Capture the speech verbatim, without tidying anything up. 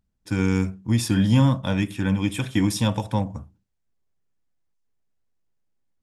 euh, oui, ce lien avec la nourriture qui est aussi important, quoi.